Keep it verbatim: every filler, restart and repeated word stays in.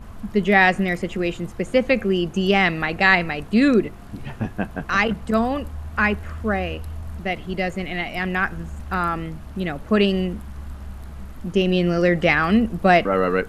the Jazz in their situation, specifically D M, my guy, my dude. I don't, I pray that he doesn't, and I, I'm not, um, you know, putting Damian Lillard down, but right, right, right.